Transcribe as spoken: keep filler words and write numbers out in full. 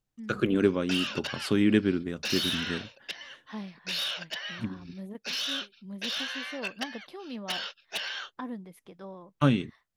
うん。額によればいいとか、そういうレベルでやってるんで。はいはいはい。いうやー、ん。難しい、難しそう。なんか興味はあるんですけど、はい。